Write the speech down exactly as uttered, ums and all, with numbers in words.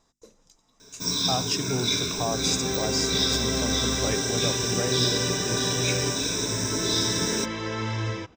Archibald departs to buy sticks and contemplate whether the rain will be finished.